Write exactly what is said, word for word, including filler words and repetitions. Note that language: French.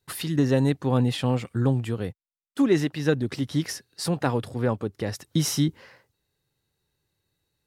au fil des années pour un échange longue durée. Tous les épisodes de ClickX sont à retrouver en podcast ici